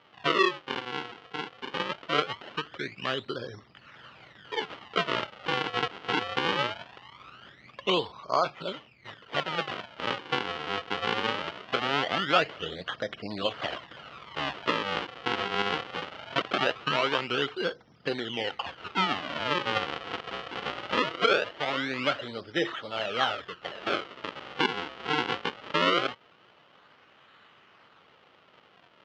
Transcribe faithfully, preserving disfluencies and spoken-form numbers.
My blame. Oh, Arthur. Unlikely expecting yourself. I wonder if there any more coffee. I knew nothing of this when I arrived at there.